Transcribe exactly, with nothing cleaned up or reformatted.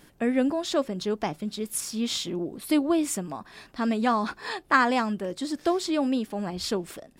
而人工授粉只有百分之七十五，所以为什么他们要大量的就是都是用蜜蜂来授粉？